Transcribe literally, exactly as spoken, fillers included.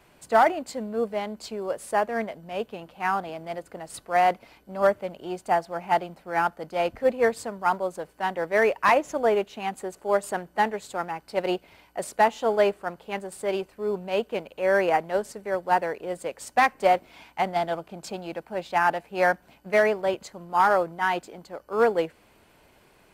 starting to move into southern Macon County, and then it's going to spread north and east as we're heading throughout the day. Could hear some rumbles of thunder. Very isolated chances for some thunderstorm activity, especially from Kansas City through Macon area. No severe weather is expected, and then it'll continue to push out of here very late tomorrow night into early